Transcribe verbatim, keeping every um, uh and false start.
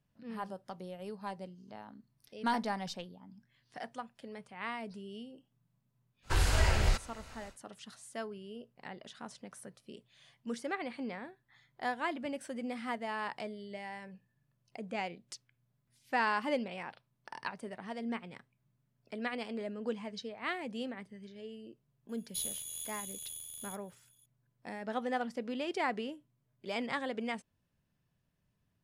هذا الطبيعي وهذا ما جانا شيء يعني. فإطلاق كلمة عادي التصرف هذا تصرف شخص سوي على الأشخاص نقصد فيه. مجتمعنا حنا غالبا نقصد إن هذا الدارج، فهذا المعيار أعتذر هذا المعنى المعنى أن لما نقول هذا شيء عادي معناته هذا شيء منتشر دارج معروف، بغض النظر سلبي ولا إيجابي، لأن أغلب الناس